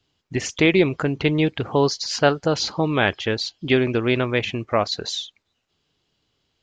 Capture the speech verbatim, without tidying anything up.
The stadium continued to host Celta's home matches during the renovation process.